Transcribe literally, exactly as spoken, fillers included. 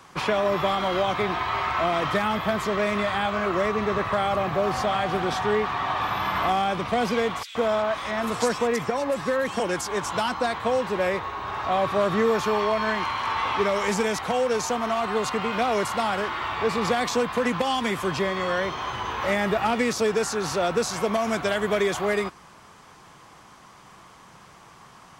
Michelle Obama walking uh, down Pennsylvania Avenue, waving to the crowd on both sides of the street. Uh, the president uh, and the First Lady don't look very cold. It's, it's not that cold today. Uh, for our viewers who are wondering, you know, is it as cold as some inaugurals could be? No, it's not. It, this is actually pretty balmy for January. And obviously, this is, uh, this is the moment that everybody is waiting